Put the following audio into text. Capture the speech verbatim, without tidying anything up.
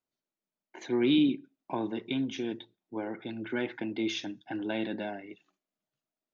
Three of the injured were in grave condition and later died.